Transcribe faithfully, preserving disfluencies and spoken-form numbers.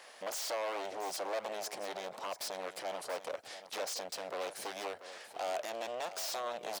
Massari, who is a Lebanese-Canadian pop singer, kind of like a Justin Timberlake figure. Uh, and the next song is